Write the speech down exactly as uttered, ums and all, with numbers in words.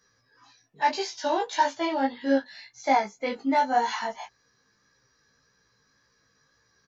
I just don't trust anyone who says they've never had